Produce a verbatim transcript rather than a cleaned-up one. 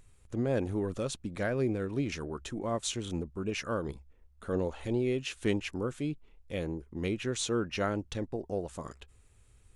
The men who were thus beguiling their leisure were two officers in the British Army, Colonel Heneage Finch Murphy and Major Sir John Temple Oliphant.